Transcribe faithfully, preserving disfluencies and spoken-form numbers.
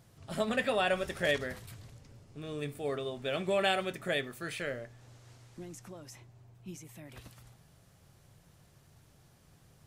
I'm gonna go at him with the Kraber. I'm gonna lean forward a little bit. I'm going at him with the Kraber for sure. Ring's close. Easy thirty.